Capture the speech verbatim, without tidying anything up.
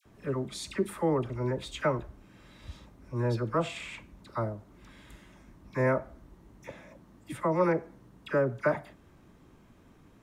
it'll skip forward to the next chunk. And there's a brush tail. Now, if I want to go back